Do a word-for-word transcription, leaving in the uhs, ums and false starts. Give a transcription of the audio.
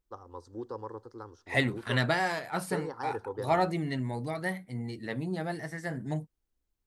تطلع مظبوطه، مره تطلع مش حلو. انا مظبوطه. بقى التاني اصلا عارف هو بيعمل غرضي ايه. من الموضوع ده ان لامين يامال اساسا ممكن